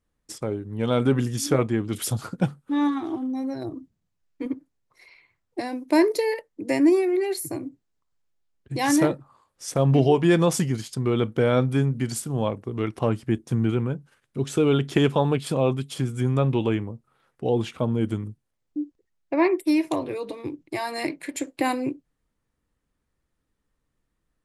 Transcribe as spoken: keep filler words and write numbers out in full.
sahibim. Genelde bilgisayar diyebilirim sana. Ha, anladım. E, Bence deneyebilirsin. Peki Yani sen sen bu hobiye nasıl giriştin? Böyle beğendiğin birisi mi vardı? Böyle takip ettiğin biri mi? Yoksa böyle keyif almak için arada çizdiğinden dolayı mı bu alışkanlığı edindin? ben keyif alıyordum. Yani küçükken